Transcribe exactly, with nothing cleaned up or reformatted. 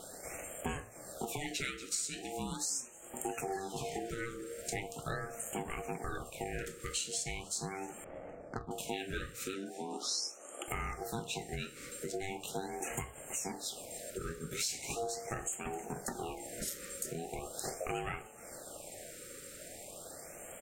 If you change its settings, you can leave it open, take it off, do whatever you want here, push your settings on, and we can make films. Uh, unfortunately, there's no key access, but we can basically use the password to do it. Anyway.